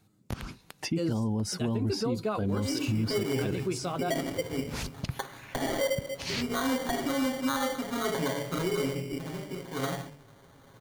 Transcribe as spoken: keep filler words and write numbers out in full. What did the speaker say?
T-Gal was well received by most music critics. I think we saw that.